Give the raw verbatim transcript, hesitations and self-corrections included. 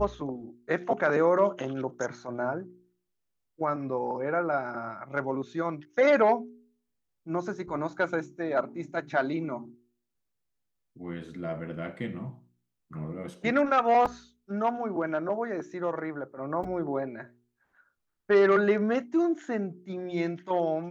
su época de oro en lo personal cuando era la revolución, pero no sé si conozcas a este artista Chalino. Pues la verdad que no. No lo escucho. Tiene una voz no muy buena, no voy a decir horrible, pero no muy buena. Pero le mete un sentimiento, hombre.